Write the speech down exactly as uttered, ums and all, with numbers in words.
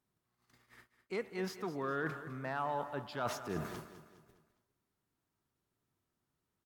It is the word maladjusted.